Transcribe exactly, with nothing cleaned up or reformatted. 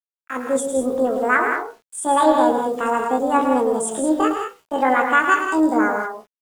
amb distintiu blau, serà idèntica a l'anteriorment descrita, però la cara en blau.